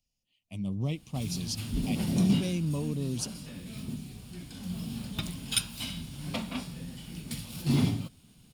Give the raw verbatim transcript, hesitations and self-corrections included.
and the right prices at eBay Motors.